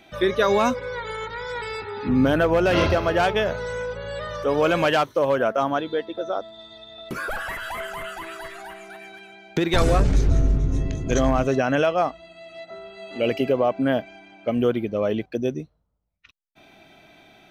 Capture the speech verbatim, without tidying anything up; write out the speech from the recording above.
फिर क्या हुआ? मैंने बोला ये क्या मजाक है, तो बोले मजाक तो हो जाता हमारी बेटी के साथ। फिर क्या हुआ? फिर मैं वहां से जाने लगा, लड़की के बाप ने कमजोरी की दवाई लिख के दे दी।